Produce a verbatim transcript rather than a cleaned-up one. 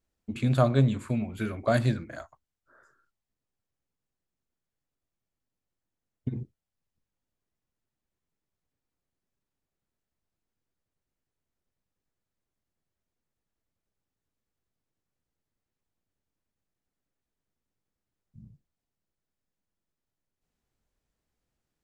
你平常跟你父母这种关系怎么样？嗯